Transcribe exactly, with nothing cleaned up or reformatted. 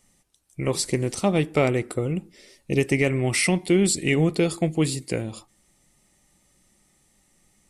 Lorsqu'elle ne travaille pas à l'école, elle est également chanteuse et auteure-compositeur.